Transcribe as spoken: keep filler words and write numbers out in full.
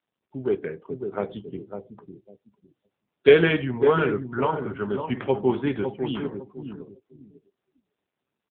pouvait être pratiqué. Tel est du moins le plan que je me suis proposé de suivre.